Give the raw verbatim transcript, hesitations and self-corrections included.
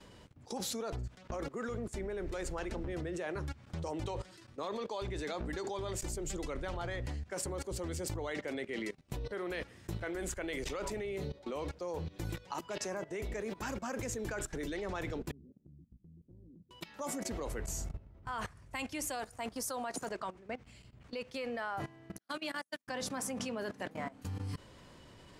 खूबसूरत और good looking female employees हमारी कंपनी में मिल जाए ना, तो हम तो नॉर्मल कॉल की जगह वीडियो कॉल वाला सिस्टम शुरू करते हैं हमारे कस्टमर्स को सर्विसेज प्रोवाइड करने के लिए। फिर उन्हें कन्विंस करने की जरूरत ही नहीं है। लोग तो आपका चेहरा देख कर ही भर भर के सिम कार्ड्स खरीद लेंगे हमारी company. Profits he profits. Thank you sir, thank you so much for the complement. लेकिन uh, हम यहाँ सिर्फ करिश्मा सिंह की मदद करने आए।